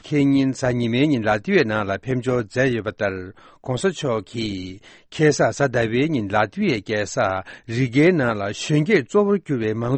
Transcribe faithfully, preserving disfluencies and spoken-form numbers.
Kenyin Sanyimenin Latvia la Pemjo Zayabatal, Consochoki, Kesa Sadavenin Latvia Kesa, Rigena la Shenge Zovukuve